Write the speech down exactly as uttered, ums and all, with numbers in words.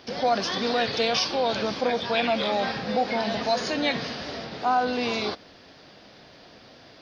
Korist. Bilo je teško od prvog poena do bukvalno do poslednjeg, ali